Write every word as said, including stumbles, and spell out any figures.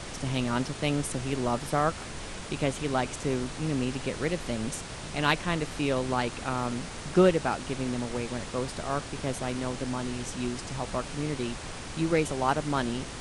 to hang on to things, so he loves Ark because he likes to, you know, me to get rid of things. And I kind of feel like um, good about giving them away when it goes to Ark because I know the money is used to help our community. You raise a lot of money